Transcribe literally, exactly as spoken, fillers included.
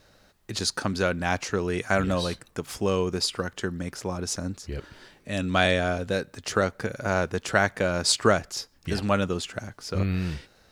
it just comes out naturally. I don't yes. know, like the flow, the structure makes a lot of sense. Yep. And my uh, that the truck, uh, the track uh, Struts yeah. is one of those tracks. So mm.